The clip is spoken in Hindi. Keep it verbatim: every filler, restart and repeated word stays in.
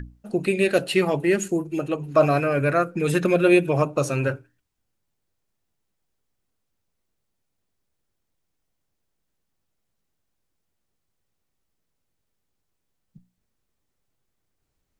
कुकिंग एक अच्छी हॉबी है, फूड मतलब बनाना वगैरह, मुझे तो मतलब ये बहुत पसंद है।